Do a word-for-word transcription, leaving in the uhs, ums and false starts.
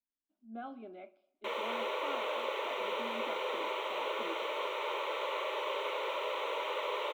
Melianic is one of five that may be injected at